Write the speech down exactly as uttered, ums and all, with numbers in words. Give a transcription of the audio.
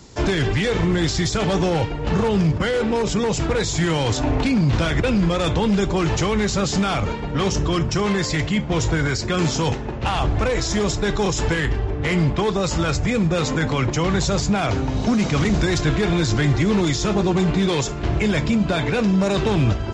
De viernes y sábado rompemos los precios. Quinta gran maratón de colchones Aznar. Los colchones y equipos de descanso a precios de coste en todas las tiendas de colchones Aznar. Únicamente este viernes veintiuno y sábado veintidós en la quinta gran maratón.